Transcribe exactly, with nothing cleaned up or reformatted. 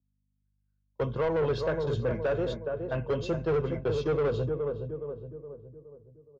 Controla les taxes meritades en concepte d'aplicació de les